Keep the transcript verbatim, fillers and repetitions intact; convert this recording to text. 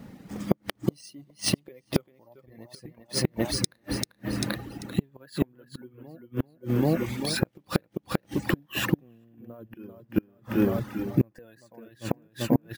Ici, ici, connecteur pour l'antenne N F C, N F C, et vraisemblablement, c'est à peu près, à peu près tout ce qu'on a de, de, de, de, d'intéressant sur